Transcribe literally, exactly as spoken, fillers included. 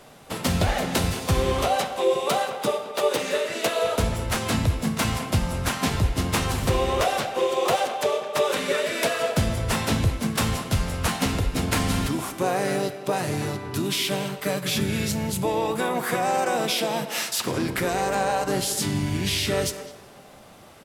Поет душа, как жизнь с Богом хороша, сколько радости и счастья.